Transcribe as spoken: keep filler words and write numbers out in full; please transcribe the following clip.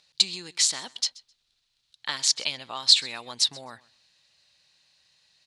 "Do you accept?" asked Anne of Austria once more.